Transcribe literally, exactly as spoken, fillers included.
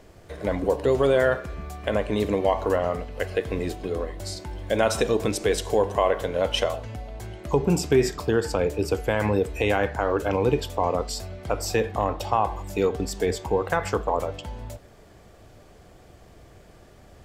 And I'm warped over there, and I can even walk around by clicking these blue rings. And that's the OpenSpace core product in a nutshell. OpenSpace ClearSight is a family of A I-powered analytics products that sit on top of the OpenSpace core capture product.